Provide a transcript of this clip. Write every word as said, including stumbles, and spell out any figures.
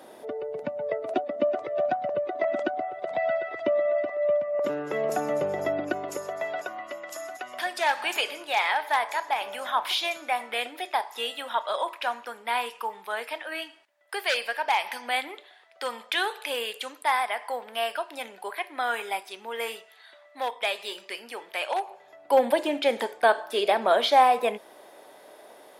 Chào quý vị thính giả và các bạn du học sinh đang đến với tạp chí Du học ở Úc trong tuần này cùng với Khánh Uyên. Quý vị và các bạn thân mến, tuần trước thì chúng ta đã cùng nghe góc nhìn của khách mời là chị Molly, một đại diện tuyển dụng tại Úc. Cùng với chương trình thực tập chị đã mở ra dành